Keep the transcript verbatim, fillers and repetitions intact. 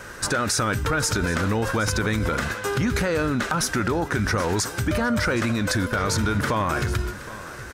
Just outside Preston in the northwest of England, U K-owned Astra Door Controls began trading in two thousand five.